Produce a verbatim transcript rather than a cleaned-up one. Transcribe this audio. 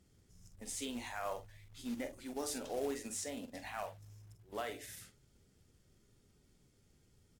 and seeing how he ne- he wasn't always insane, and how life